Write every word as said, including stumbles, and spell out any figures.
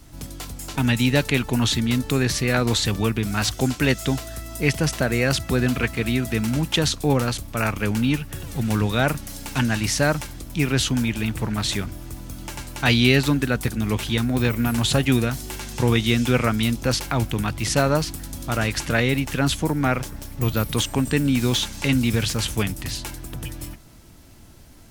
A medida que el conocimiento deseado se vuelve más completo, estas tareas pueden requerir de muchas horas para reunir, homologar, analizar y resumir la información. Ahí es donde la tecnología moderna nos ayuda, proveyendo herramientas automatizadas para extraer y transformar los datos contenidos en diversas fuentes.